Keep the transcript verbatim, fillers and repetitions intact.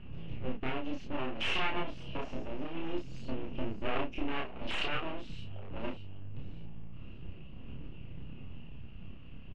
The badges are the shadows. This is a lens, so you can brighten up the shadows.